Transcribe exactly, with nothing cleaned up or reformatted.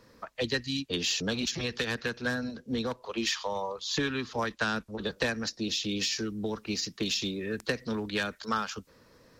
egyedi és megismételhetetlen, még akkor is, ha szőlőfajtát, vagy a termesztési és borkészítési technológiát máshogy